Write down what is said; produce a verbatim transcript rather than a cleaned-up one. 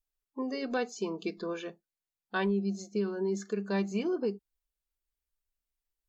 Да и ботинки тоже. Они ведь сделаны из крокодиловой